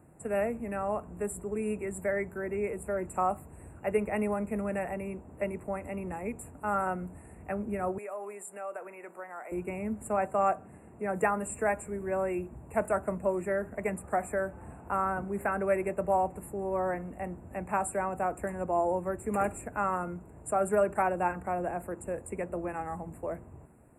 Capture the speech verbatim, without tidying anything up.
today. You know, this league is very gritty, it's very tough. I think anyone can win at any any point, any night. Um, and, you know, we always know that we need to bring our A game. So I thought, you know, down the stretch, we really kept our composure against pressure. Um, we found a way to get the ball up the floor and, and, and pass around without turning the ball over too much. Um, so I was really proud of that and proud of the effort to, to get the win on our home floor.